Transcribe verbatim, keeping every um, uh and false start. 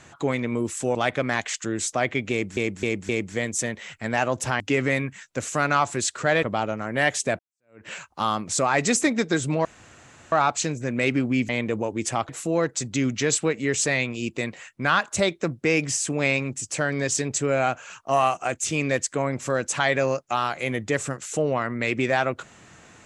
going to move forward like a Max Strus, like a Gabe, Gabe, Gabe, Gabe Vincent, and that'll time given the front office credit about on our next episode. Um, so I just think that there's more options than maybe we've into what we talked for to do just what you're saying, Ethan, not take the big swing to turn this into a, a, a team that's going for a title uh, in a different form. Maybe that'll